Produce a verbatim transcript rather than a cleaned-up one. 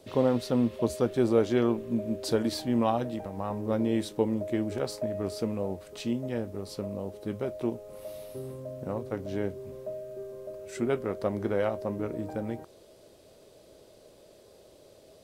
Konem jsem v podstatě zažil celý svý mládí. Mám na něj vzpomínky úžasné. Byl se mnou v Číně, byl se mnou v Tibetu. Jo, takže všude byl. Tam, kde já, tam byl i ten Nik.